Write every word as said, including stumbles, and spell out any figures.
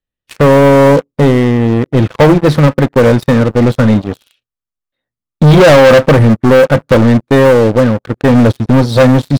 Yo, eh, El Hobbit es una precuela del Señor de los Anillos. Y ahora, por ejemplo, actualmente, o bueno, creo que en los últimos dos años